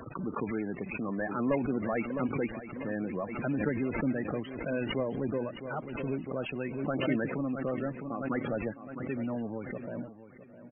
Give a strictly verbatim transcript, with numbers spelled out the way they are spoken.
recovery and addiction on there, and loads of advice and places to turn as well. And there's regular Sunday posts uh, as well. Lee Bull, absolute pleasure, Lee. Thank you, mate, for coming on the programme. My pleasure. I do my normal voice up there.